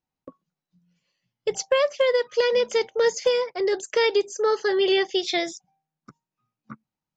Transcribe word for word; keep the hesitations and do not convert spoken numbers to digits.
It spread through the planet's atmosphere and obscured its more familiar features.